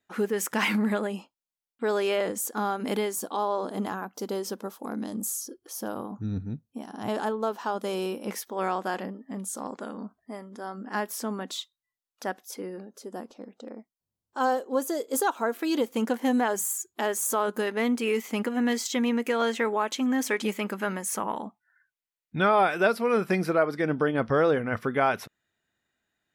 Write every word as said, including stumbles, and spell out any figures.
who this guy really, really is. Um, it is all an act. It is a performance. So, mm-hmm. yeah, I, I love how they explore all that in, in Saul, though, and um, add so much depth to to that character. Uh, was it is it hard for you to think of him as as Saul Goodman? Do you think of him as Jimmy McGill as you're watching this, or do you think of him as Saul? No, that's one of the things that I was going to bring up earlier, and I forgot.